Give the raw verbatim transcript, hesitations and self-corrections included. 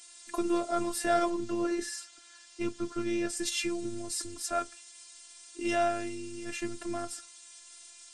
Quando anunciaram o dois, eu procurei assistir um, assim, sabe? E aí, achei muito massa.